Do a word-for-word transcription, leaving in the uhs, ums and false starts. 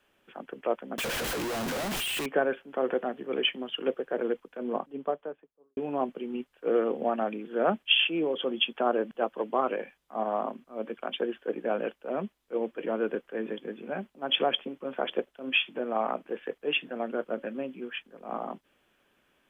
s-a întâmplat în această perioadă și care sunt alternativele și măsurile pe care le putem lua. Din partea sectorului unu am primit uh, o analiză și o solicitare de aprobare a declanșării stării de alertă pe o perioadă de treizeci de zile. În același timp însă așteptăm și de la D S P și de la Garda de Mediu și de la